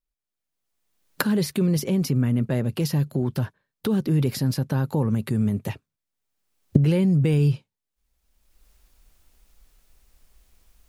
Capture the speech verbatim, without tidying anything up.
kahdeskymmenesensimmäinen päivä kesäkuuta tuhatyhdeksänsataakolmekymmentä. Glen Bay,